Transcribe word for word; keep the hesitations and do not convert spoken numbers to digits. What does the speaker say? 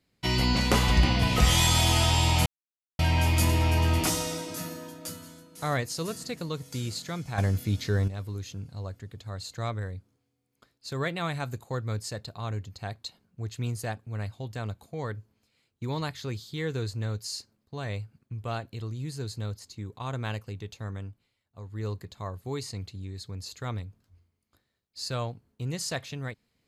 Alright, so let's take a look at the strum pattern feature in Evolution Electric Guitar Strawberry. So right now I have the chord mode set to auto detect, which means that when I hold down a chord, you won't actually hear those notes play, but it'll use those notes to automatically determine a real guitar voicing to use when strumming. So in this section, right,